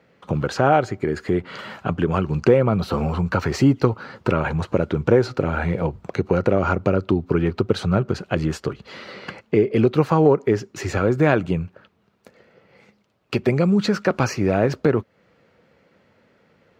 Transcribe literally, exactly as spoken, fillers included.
conversar, si quieres que ampliemos algún tema, nos tomemos un cafecito, trabajemos para tu empresa, trabaje, o que pueda trabajar para tu proyecto personal, pues allí estoy. Eh, el otro favor es, si sabes de alguien que tenga muchas capacidades, pero